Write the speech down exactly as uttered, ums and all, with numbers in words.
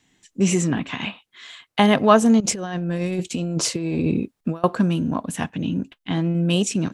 this isn't okay. And it wasn't until I moved into welcoming what was happening and meeting it